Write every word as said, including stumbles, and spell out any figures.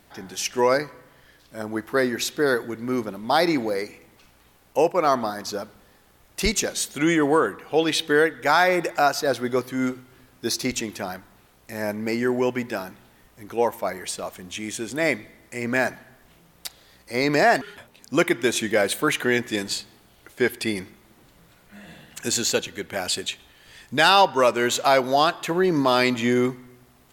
and destroy. And we pray your Spirit would move in a mighty way, open our minds up, teach us through your word. Holy Spirit, guide us as we go through this teaching time, and may your will be done, and glorify yourself in Jesus' name. Amen. Amen. Look at this, you guys, First Corinthians fifteen. This is such a good passage. Now, brothers, I want to remind you